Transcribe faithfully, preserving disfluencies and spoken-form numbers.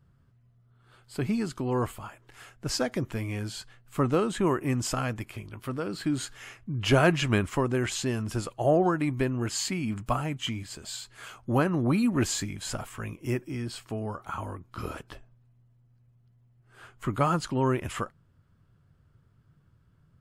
So he is glorified. The second thing is, for those who are inside the kingdom, for those whose judgment for their sins has already been received by Jesus, when we receive suffering, it is for our good, for God's glory and for